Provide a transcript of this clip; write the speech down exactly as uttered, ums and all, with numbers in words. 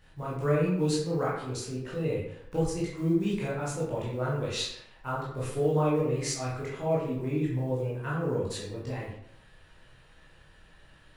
My brain was miraculously clear, but it grew weaker as the body languished, and before my release I could hardly read more than an hour or two a day.